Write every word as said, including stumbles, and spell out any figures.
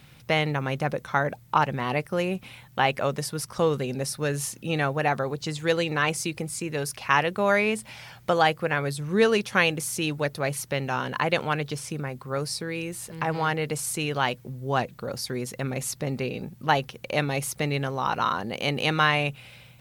spend on my debit card automatically. Like, oh, this was clothing, this was, you know, whatever, which is really nice. So you can see those categories. But like when I was really trying to see what do I spend on, I didn't want to just see my groceries. Mm-hmm. I wanted to see like what groceries am I spending? Like, am I spending a lot on? And am I